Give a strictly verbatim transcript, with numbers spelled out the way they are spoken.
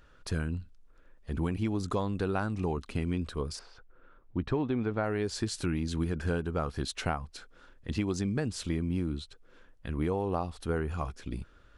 turn, and when he was gone the landlord came in to us. We told him the various histories we had heard about his trout, and he was immensely amused, and we all laughed very heartily.